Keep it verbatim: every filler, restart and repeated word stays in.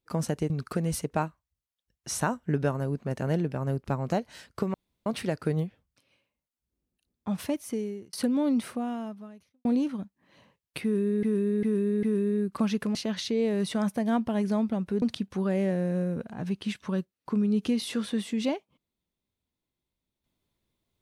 quand Saté ne connaissait pas ça, le burn-out maternel, le burn-out parental. Comment tu l'as connu ? En fait, c'est seulement une fois avoir écrit mon livre que, que, que, que quand j'ai commencé à chercher euh, sur Instagram, par exemple, un peu qui pourrait, euh, avec qui je pourrais communiquer sur ce sujet.